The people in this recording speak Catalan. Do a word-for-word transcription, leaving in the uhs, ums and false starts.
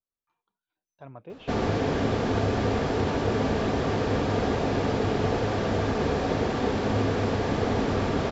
Tanmateix,